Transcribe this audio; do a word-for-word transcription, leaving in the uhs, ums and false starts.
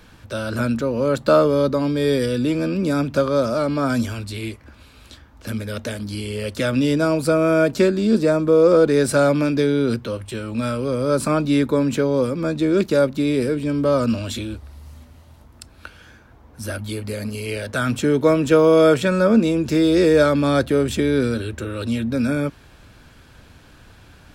Talan Joe Stava Dome, Lingen Yam Taga Manyanji. Tamidatanji, Kamni Namsa, Kelly Jambo, de Samandu, Top Junga, Sanji Comsho, Maju Capti, Jimba Nonshu. Zabjib Dani, Tamchu Comsho, Shanlo Nimti, Amacho, Turonirdana.